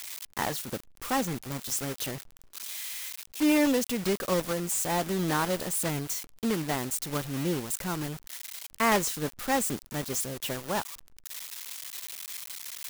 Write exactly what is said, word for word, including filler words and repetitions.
As for the present legislature, here Mister Dick Overend sadly nodded assent in advance to what he knew was coming. As for the present legislature, well,